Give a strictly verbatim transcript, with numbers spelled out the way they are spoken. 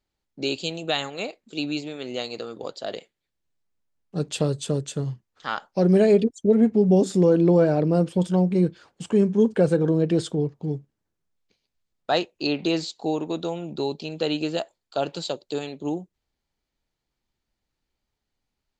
देख ही नहीं पाए होंगे, फ्रीबीज भी मिल जाएंगे तुम्हें बहुत सारे। अच्छा अच्छा अच्छा। हाँ। और मेरा एटी स्कोर भी पू- बहुत स्लो है, लो है यार। मैं सोच रहा हूँ कि उसको इम्प्रूव कैसे करूँ एटी स्कोर को। भाई एटीएस स्कोर को तुम दो तीन तरीके से कर तो सकते हो इम्प्रूव।